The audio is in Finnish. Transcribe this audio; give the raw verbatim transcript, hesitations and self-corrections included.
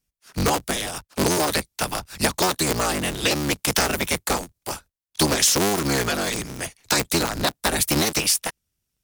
Nopea, luotettava ja kotimainen lemmikkitarvikekauppa. Tule suurmyymälöihimme tai tilaa näppärästi netistä.